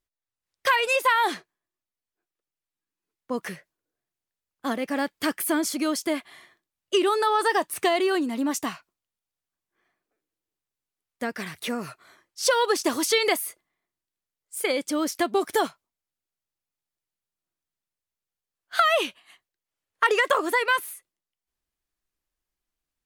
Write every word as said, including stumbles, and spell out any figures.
カイ兄さん。僕あれからたくさん修行していろんな技が使えるようになりました。だから今日勝負してほしいんです、成長した僕と。はい、ありがとうございます。